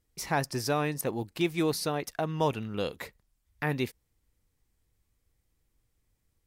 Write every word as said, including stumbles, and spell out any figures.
This has designs that will give your site a modern look. And if